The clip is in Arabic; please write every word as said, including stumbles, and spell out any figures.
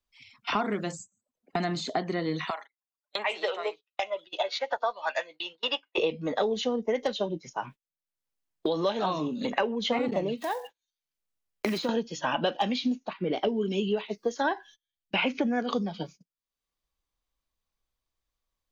حَر بس، أنا مش قادرة للحَر. أنتِ عايزة إيه أقول لِك طيب؟ أنا بي الشتا طبعًا، أنا بييجي لي اكتئاب من أول شهر تلاتة لشهر تسعة والله آه، العظيم من أول شهر فعلًا. تلاتة لشهر تسعة بابقى مش مستحملة، أول ما ييجي واحد تسعة باحس إن أنا باخد نَفَسي.